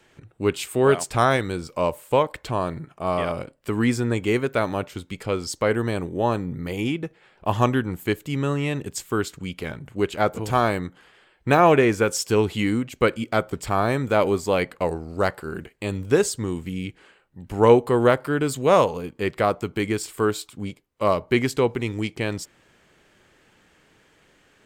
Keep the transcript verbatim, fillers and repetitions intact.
which for wow. its time is a fuck ton. Uh, yeah. The reason they gave it that much was because Spider-Man one made one hundred fifty million dollars its first weekend, which at the oh. time, nowadays that's still huge, but at the time that was like a record. And this movie broke a record as well. It, it got the biggest first week, uh, biggest opening weekends